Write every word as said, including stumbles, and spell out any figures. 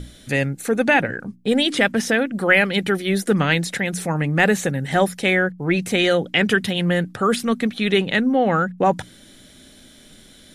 and for the better. In each episode, Graham interviews the minds transforming medicine and healthcare, retail, entertainment, personal computing, and more, while